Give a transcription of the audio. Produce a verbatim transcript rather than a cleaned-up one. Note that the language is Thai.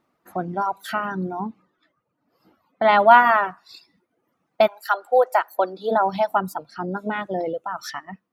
คนรอบข้างเนาะแปลว่าเป็นคำพูดจากคนที่เราให้ความสำคัญมากๆเลยหรือเปล่าคะ